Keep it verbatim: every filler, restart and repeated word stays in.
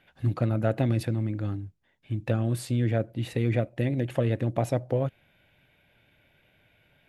No Canadá também, se eu não me engano. Então, sim, eu já, isso aí eu já tenho, né? Eu te falei, já tenho um passaporte.